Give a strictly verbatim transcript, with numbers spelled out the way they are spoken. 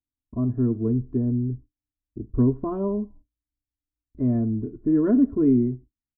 on her LinkedIn profile. And theoretically,